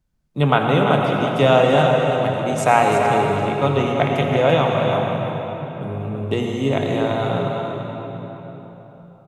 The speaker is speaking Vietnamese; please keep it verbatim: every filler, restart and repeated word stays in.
Nhưng mà nếu mà chị đi chơi á, mà chị đi xa vậy thì chị có đi bản kết giới không? Hay là mình đi với lại ờ,